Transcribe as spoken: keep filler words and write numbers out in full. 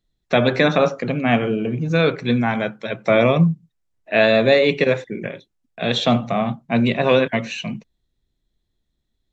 طب كده خلاص اتكلمنا على الفيزا واتكلمنا على الط- الطيران. آه بقى ايه كده في ال- الشنطة؟ اه هدي هاخدك معاك في الشنطة.